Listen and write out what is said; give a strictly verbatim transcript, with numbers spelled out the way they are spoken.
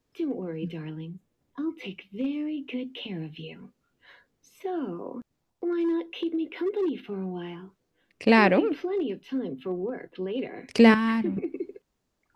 Don't worry, darling. I'll take very good care of you. So, why not keep me company for a while? Claro. There'll be plenty of time for work later. Claro.